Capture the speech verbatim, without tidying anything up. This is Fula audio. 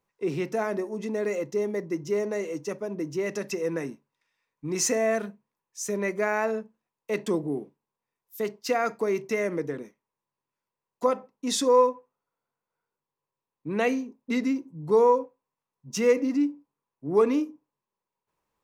e hitande ujunere e temedde jeenayi e capanɗe jeetati e nayi. Niger, Sénégal e Togo fecca koye temedere. Code I S O nayi ɗiɗi goo jeeɗiɗi woni